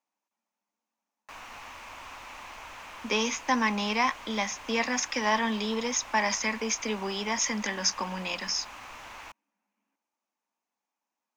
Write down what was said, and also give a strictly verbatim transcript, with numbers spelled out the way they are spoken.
De esta manera, las tierras quedaron libres para ser distribuidas entre los comuneros.